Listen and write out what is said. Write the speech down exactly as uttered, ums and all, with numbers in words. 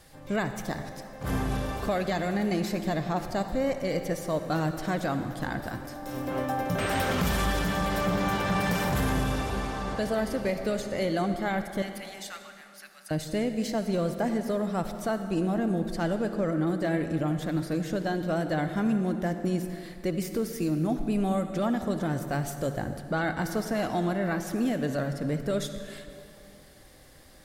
رد کرد. کارگران نیشکر هفت تپه اعتصاب و تجمع کردند. وزارت بهداشت اعلام کرد که طی شبانه روز گذشته بیش از یازده هزار و هفتصد بیمار مبتلا به کرونا در ایران شناسایی شدند و در همین مدت نیز دویست و سی و نه بیمار جان خود را از دست دادند. بر اساس آمار رسمی وزارت بهداشت